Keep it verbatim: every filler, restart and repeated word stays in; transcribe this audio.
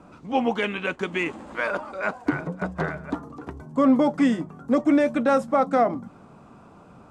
bu mu génn dëkk bi. kon mbokk yi na ku nekk das pakam